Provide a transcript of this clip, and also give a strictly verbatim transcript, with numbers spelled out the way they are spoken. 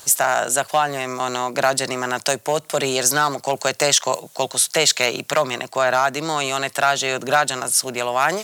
Zahvaljujem ono, građanima na toj potpori jer znamo koliko je teško, koliko su teške i promjene koje radimo i one traže i od građana za sudjelovanje.